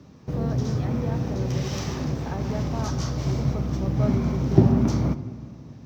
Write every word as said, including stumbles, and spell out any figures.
Ke ini aja, ke Denpasar aja, Kak, untuk foto-foto di situ.